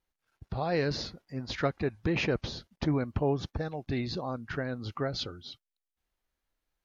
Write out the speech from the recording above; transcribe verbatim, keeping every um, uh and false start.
Pius instructed bishops to impose penalties on transgressors.